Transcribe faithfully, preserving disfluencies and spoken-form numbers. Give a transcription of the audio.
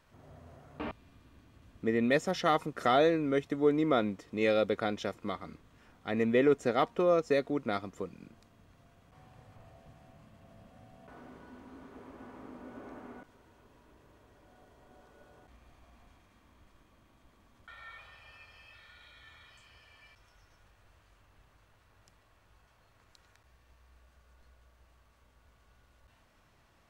Mit den messerscharfen Krallen möchte wohl niemand nähere Bekanntschaft machen. Einem Velociraptor sehr gut nachempfunden.